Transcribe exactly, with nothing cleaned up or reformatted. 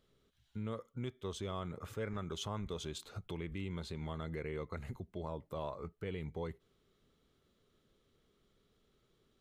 No nyt tosiaan Fernando Santosista tuli viimeisin manageri, joka niinku puhaltaa pelin poikki.